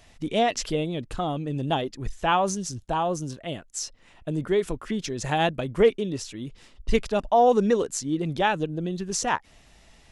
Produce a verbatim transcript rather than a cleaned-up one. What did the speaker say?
The Ant King had come in the night with thousands and thousands of ants, and the grateful creatures had, by great industry, picked up all the millet seed and gathered them into the sack.